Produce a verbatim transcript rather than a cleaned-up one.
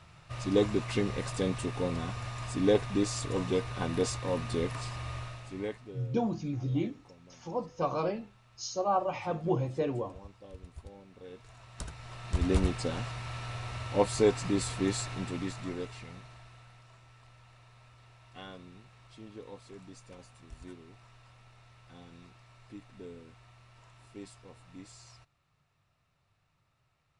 select the trim extend to corner, select this object and this object, select the دوت مذلي تفقد ثغري صرا رحبوها ثروة one thousand four hundred millimeter. Offset this face into this direction and change the offset distance to zero and pick the face of this